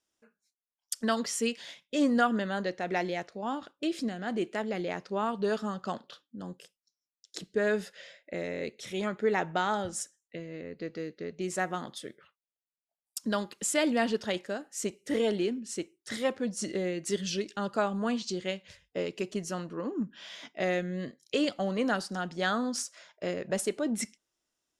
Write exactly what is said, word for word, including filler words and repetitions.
Donc, c'est énormément de tables aléatoires et finalement des tables aléatoires de rencontres, donc qui peuvent euh, créer un peu la base euh, de, de- de- des aventures. Donc, c'est à l'image de Troika, c'est très libre, c'est très peu di- euh, dirigé, encore moins, je dirais, euh, que Kids on Broom. Euh, et on est dans une ambiance, euh, ben, c'est pas dicté